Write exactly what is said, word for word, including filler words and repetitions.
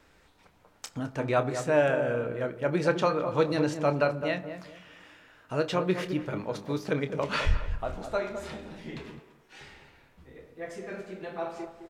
Tak já bych, se, já bych začal hodně nestandardně a začal bych vtipem, odpusťte mi to. Ale postavím se. Jak si ten vtip nepatří?